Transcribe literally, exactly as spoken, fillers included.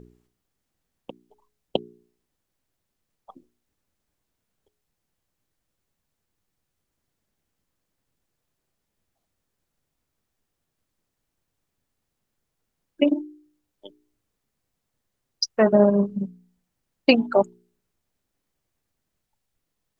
Sí, pero cinco.